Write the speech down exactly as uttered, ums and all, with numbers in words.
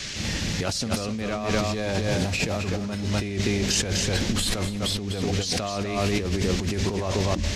Já jsem velmi rád, že naše argumenty před ústavním soudem obstály. Chtěl bych poděkovat